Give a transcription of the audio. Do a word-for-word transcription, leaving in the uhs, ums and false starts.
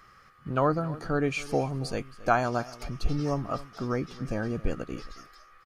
Northern Kurdish forms a dialect continuum of great variability.